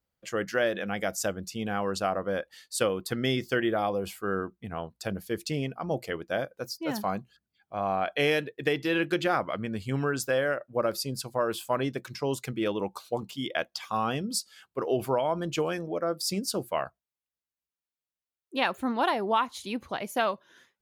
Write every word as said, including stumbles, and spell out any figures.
Metroid Dread, and I got seventeen hours out of it. So to me, thirty dollars for, you know, ten to fifteen, I'm okay with that. That's yeah. that's fine. Uh, and they did a good job. I mean, the humor is there. What I've seen so far is funny. The controls can be a little clunky at times, but overall, I'm enjoying what I've seen so far. Yeah, from what I watched you play. So